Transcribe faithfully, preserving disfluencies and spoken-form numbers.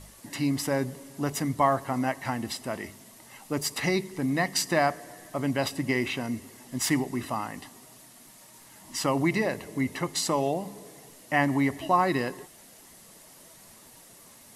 The team said, let's embark on that kind of study. Let's take the next step of investigation and see what we find. So we did. We took Soul and we applied it